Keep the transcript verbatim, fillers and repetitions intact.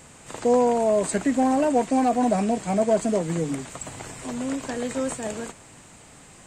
तो सेठी कौन है बर्तमान आप धामनगर थाना को आछन अभियोग नहीं काले जो साइबर